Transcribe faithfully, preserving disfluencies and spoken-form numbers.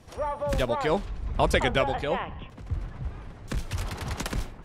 Double kill. I'll take a double kill.